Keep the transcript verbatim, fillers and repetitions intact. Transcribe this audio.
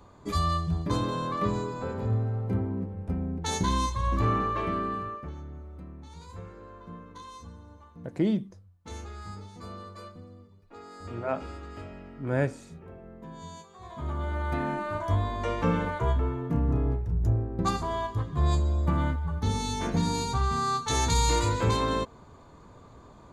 اكيد. لا ماشي.